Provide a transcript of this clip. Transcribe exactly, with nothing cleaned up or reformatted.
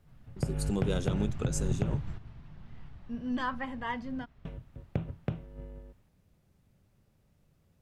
Você costuma viajar muito para essa região? Na verdade, não.